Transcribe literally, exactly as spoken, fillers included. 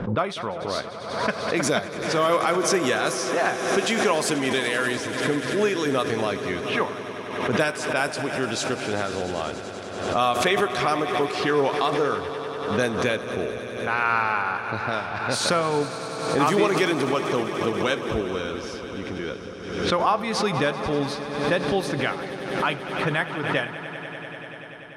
dice rolls. Right. Exactly. So I, I would say yes. Yeah. But you could also meet an Aries that's completely nothing like you. Sure. But that's that's what your description has online. Uh, favorite comic book hero other than Deadpool? Ah. So. And if you want to get into what the the Webpool is, you can do that. So obviously Deadpool's Deadpool's the guy. I connect with Deadpool.